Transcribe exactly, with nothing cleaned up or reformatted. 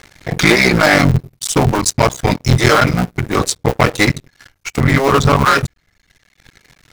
Оклеенная. Соболь смартфон идеально. Придется попотеть, чтобы его разобрать.